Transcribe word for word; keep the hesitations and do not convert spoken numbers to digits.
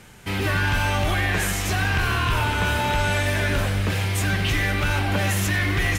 Now it's time to keep my pessimism.